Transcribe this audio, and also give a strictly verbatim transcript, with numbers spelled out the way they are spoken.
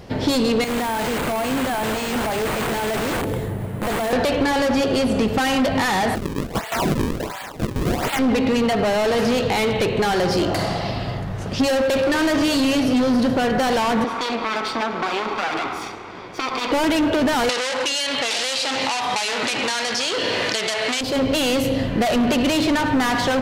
He even uh, he coined the name biotechnology. The biotechnology is defined as between the biology and technology. Here technology is used for the large scale production of bioproducts. So according to the European Federation of Biotechnology, the definition is the integration of natural